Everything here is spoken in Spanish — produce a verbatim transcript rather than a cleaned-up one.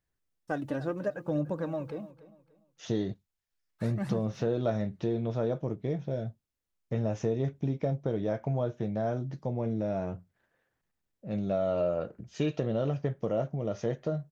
O sea, literal, solamente con un Pokémon, ¿qué? Sí. Entonces la gente no sabía por qué. O sea, en la serie explican, pero ya como al final, como en la, en la, sí, terminaron las temporadas como la sexta,